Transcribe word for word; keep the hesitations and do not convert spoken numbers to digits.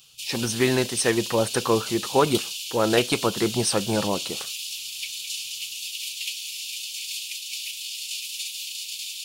Щоб звільнитися від пластикових відходів, планеті потрібні сотні років.